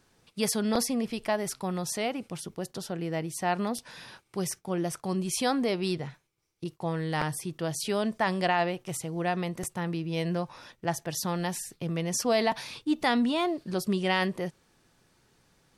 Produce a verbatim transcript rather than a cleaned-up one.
Y eso no significa desconocer y, por supuesto, solidarizarnos pues con la condición de vida y con la situación tan grave que seguramente están viviendo las personas en Venezuela y también los migrantes.